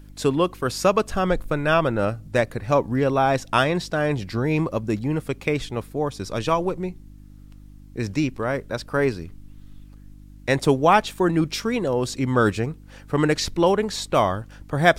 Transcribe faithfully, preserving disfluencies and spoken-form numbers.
to look for subatomic phenomena that could help realize Einstein's dream of the unification of forces. Are y'all with me? It's deep, right? That's crazy. And to watch for neutrinos emerging from an exploding star, perhaps